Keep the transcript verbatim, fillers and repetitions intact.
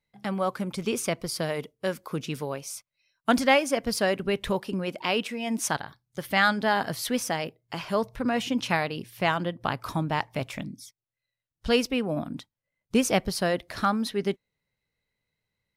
and welcome to this episode of Coogee Voice. On today's episode, we're talking with Adrian Sutter, the founder of Swiss eight, a health promotion charity founded by combat veterans. Please be warned, this episode comes with a